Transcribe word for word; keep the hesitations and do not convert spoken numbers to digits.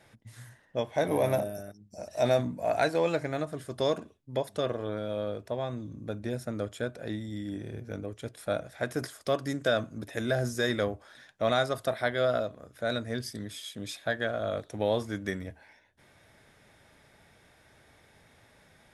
طب حلو. انا آه انا عايز اقول لك ان انا في الفطار بفطر، آه، طبعا بديها سندوتشات، اي سندوتشات. ففي حته الفطار دي انت بتحلها ازاي؟ لو لو انا عايز افطر حاجه فعلا هيلسي، مش مش حاجه تبوظ لي الدنيا.